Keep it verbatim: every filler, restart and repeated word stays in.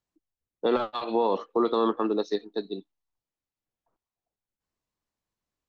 ايه الاخبار؟ كله تمام الحمد لله. سيف، انت الدنيا؟